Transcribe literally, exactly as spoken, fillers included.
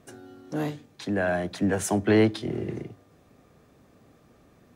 Ouais. Qui l'a, qui l'a samplé, qui est...